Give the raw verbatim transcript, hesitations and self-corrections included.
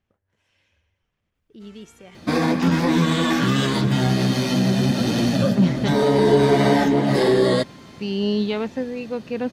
Y dice así. Sí, yo a veces digo, quiero